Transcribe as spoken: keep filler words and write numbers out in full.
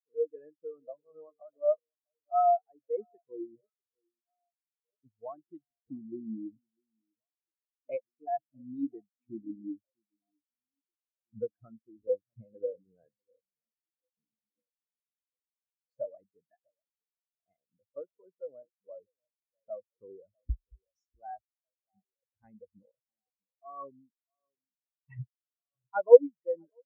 really get into and don't really want to talk about. Uh, I basically wanted to leave, slash needed to leave the countries of Canada and the United States. So I did that. And the first place I went was South Korea, slash kind of north. Um, I've always been